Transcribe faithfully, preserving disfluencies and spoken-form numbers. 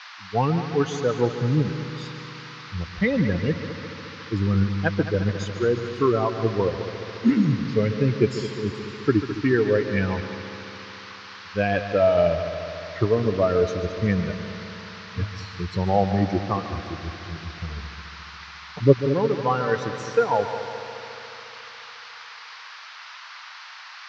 one or several communities, and a pandemic is when an epidemic spreads throughout the world. So I think it's, it's pretty clear right now that uh, coronavirus is a pandemic. It's, it's on all major continents at this point in time. The coronavirus itself